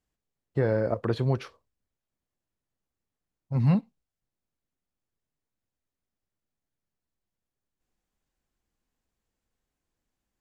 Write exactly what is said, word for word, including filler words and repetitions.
que aprecio mucho. Ujú.